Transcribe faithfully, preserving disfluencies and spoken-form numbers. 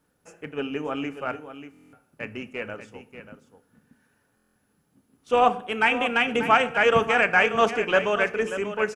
it will live only for a decade or so. So in nineteen ninety-five, Cairo Care, a diagnostic laboratory, simple